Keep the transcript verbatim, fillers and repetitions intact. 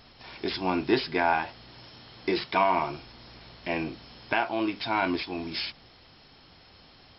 is when this guy is gone, and that only time is when we